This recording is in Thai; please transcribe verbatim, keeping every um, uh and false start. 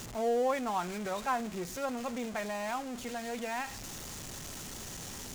โอ้ยหนอนเดี๋ยวกลายเป็นผีเสื้อมันก็บินไปแล้วมึงคิดอะไรเยอะแยะ